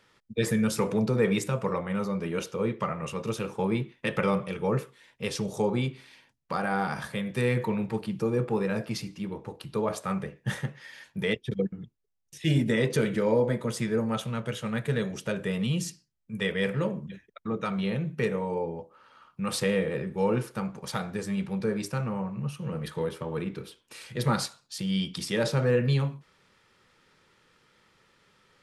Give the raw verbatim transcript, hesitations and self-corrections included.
Desde nuestro punto de vista, por lo menos donde yo estoy, para nosotros el hobby, eh, perdón, el golf es un hobby para gente con un poquito de poder adquisitivo, poquito bastante. De hecho, sí, de hecho, yo me considero más una persona que le gusta el tenis, de verlo, de jugarlo también, pero no sé, el golf tampoco, o sea, desde mi punto de vista no, no es uno de mis hobbies favoritos. Es más, si quisiera saber el mío,